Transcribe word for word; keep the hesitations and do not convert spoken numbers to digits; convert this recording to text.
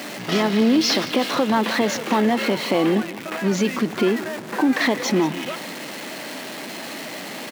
Bienvenue sur quatre-vingt-treize point neuf F M, vous écoutez Concrètement.